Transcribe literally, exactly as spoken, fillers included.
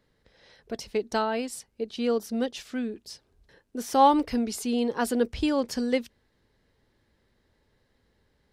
But if it dies, it yields much fruit. The psalm can be seen as an appeal to live